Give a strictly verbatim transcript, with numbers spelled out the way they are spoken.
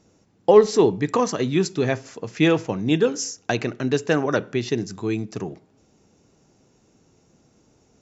Also, because I used to have a fear for needles, I can understand what a patient is going through.